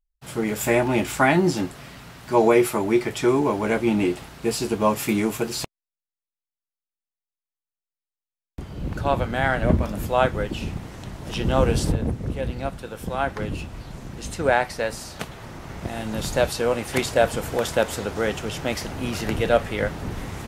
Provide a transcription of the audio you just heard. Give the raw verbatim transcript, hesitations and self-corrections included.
for your family and friends and go away for a week or two or whatever you need. This is the boat for you for the summer. Carver Mariner up on the flybridge. As you notice, that getting up to the flybridge is two access, and the steps are only three steps or four steps to the bridge, which makes it easy to get up here.